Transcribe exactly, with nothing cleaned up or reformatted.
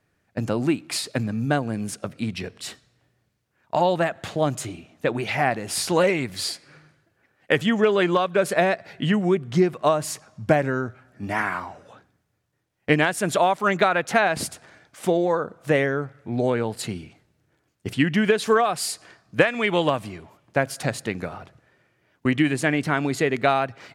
and the leeks and the melons of Egypt. All that plenty that we had as slaves. If you really loved us, you would give us better now. In essence, offering God a test for their loyalty. If you do this for us, then we will love you. That's testing God. We do this anytime we say to God,